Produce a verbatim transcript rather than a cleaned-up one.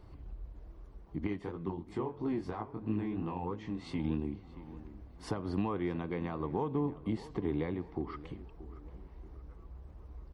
Ветер дул теплый, западный, но очень сильный. Со взморья нагоняло воду и стреляли пушки.